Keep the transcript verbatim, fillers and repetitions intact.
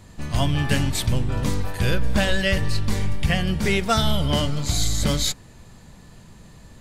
Om den smukke palet kan bevares så